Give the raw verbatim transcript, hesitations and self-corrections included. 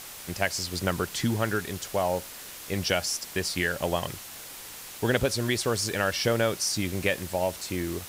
And Texas was number two hundred twelve in just this year alone. We're going to put some resources in our show notes so you can get involved to